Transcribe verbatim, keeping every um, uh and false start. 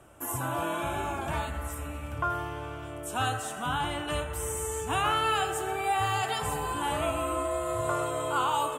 Serenity, touch my lips as red as flame. I'll